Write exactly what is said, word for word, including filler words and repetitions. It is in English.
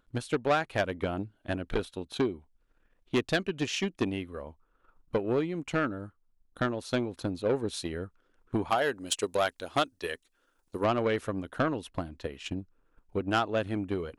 Mister Black had a gun and a pistol too. He attempted to shoot the Negro, but William Turner, Colonel Singleton's overseer, who hired Mister Black to hunt Dick, the runaway from the colonel's plantation, would not let him do it.